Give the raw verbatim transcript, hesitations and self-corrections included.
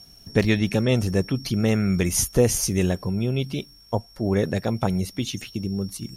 periodicamente da tutti i membri stessi della community oppure da campagne specifiche di Mozilla.